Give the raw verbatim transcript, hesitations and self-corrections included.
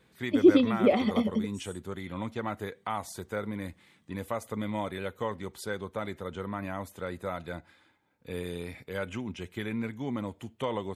Scrive Bernardo yes. dalla provincia di Torino. Non chiamate asse, termine di nefasta memoria, gli accordi obsedo tali tra Germania, Austria e Italia, e, e aggiunge che l'energumeno tuttologo